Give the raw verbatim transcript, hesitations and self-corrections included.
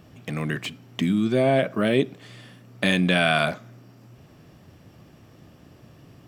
in order to do that, right? And uh,